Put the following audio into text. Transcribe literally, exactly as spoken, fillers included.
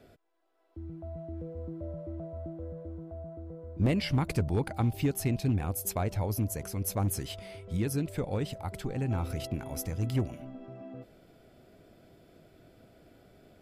Mensch Magdeburg am vierzehnten März zweitausendsechsundzwanzig. Hier sind für euch aktuelle Nachrichten aus der Region.